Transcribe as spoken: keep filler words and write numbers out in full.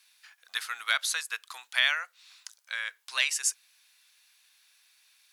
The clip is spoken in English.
different websites that compare uh, places